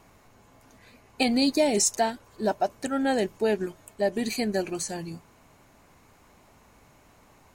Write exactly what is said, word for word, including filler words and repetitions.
En ella está la patrona del pueblo, la Virgen del Rosario.